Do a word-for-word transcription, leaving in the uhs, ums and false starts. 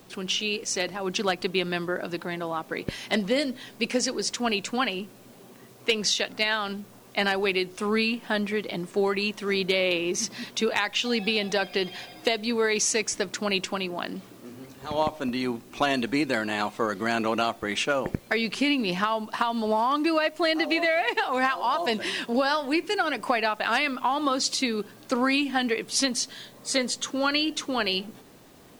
when she said, how would you like to be a member of the Grand Ole Opry? And then, because it was twenty twenty, things shut down, and I waited three hundred forty-three days to actually be inducted February sixth of twenty twenty-one. How often do you plan to be there now for a Grand Ole Opry show? Are you kidding me? How how long do I plan to be there? Or how, how often? often? Well, we've been on it quite often. I am almost to three hundred since since twenty twenty.